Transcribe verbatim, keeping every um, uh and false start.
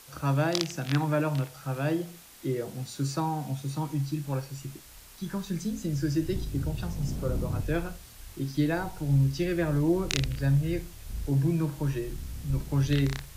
travail, ça met en valeur notre travail et on se sent, on se sent utile pour la société. Key Consulting, c'est une société qui fait confiance en ses collaborateurs et qui est là pour nous tirer vers le haut et nous amener au bout de nos projets. Nos projets